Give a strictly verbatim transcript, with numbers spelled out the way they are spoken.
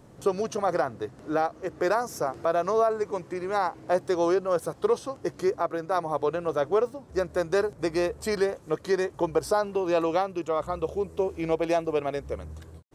son mucho más grandes. La esperanza para no darle continuidad a este gobierno desastroso es que aprendamos a ponernos de acuerdo y a entender de que Chile nos quiere conversando, dialogando y trabajando juntos y no peleando permanentemente.